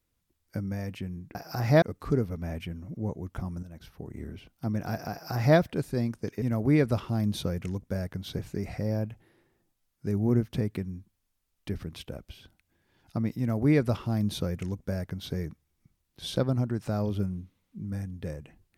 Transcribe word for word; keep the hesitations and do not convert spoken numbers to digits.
imagined, I have, or could have imagined what would come in the next four years. I mean, I, I have to think that, you know, we have the hindsight to look back and say if they had, they would have taken different steps. I mean, you know, we have the hindsight to look back and say seven hundred thousand men dead.